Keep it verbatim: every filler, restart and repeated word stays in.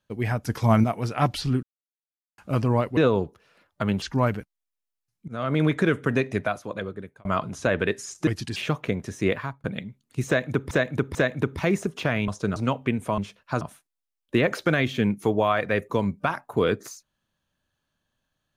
that we had to climb. That was absolutely uh, the right way. Still, I mean, describe it. No, I mean, we could have predicted that's what they were going to come out and say, but it's still to shocking to see it happening. He's saying the, the, the pace of change has not been fun. Has the explanation for why they've gone backwards